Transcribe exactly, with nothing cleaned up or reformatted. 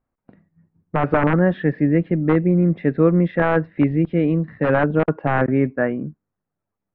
و زمانش رسیده که ببینیم چطور میشه از فیزیک این خرد را تغییر دهیم.